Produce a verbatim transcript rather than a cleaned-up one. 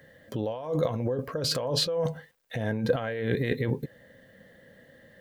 blog on WordPress also, and I it, it,